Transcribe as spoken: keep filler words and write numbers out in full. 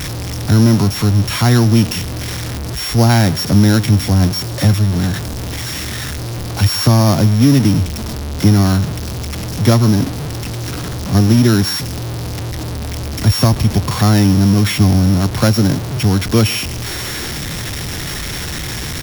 I remember for an entire week, flags, American flags everywhere. I saw a unity in our government, our leaders. I saw people crying and emotional, and our president, George Bush,